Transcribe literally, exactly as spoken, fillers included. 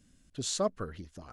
To supper, he thought.